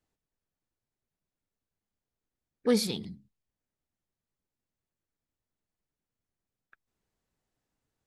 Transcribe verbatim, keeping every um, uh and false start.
不行。